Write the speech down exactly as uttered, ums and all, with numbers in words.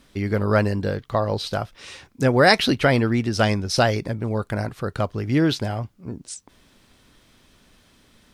you're going to run into Carl's stuff. Now, we're actually trying to redesign the site. I've been working on it for a couple of years now. It's